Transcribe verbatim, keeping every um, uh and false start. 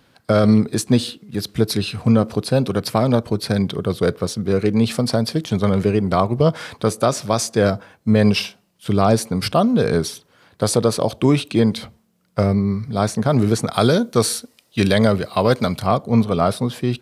ähm, ist nicht jetzt plötzlich hundert Prozent oder zweihundert Prozent oder so etwas. Wir reden nicht von Science Fiction, sondern wir reden darüber, dass das, was der Mensch zu leisten imstande ist, dass er das auch durchgehend ähm, leisten kann. Wir wissen alle, dass je länger wir arbeiten am Tag, unsere Leistungsfähigkeit